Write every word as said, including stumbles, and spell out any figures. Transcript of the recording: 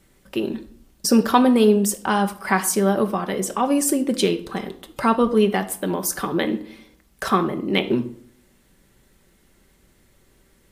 Some common names of Crassula ovata is obviously the jade plant. Probably that's the most common, common name.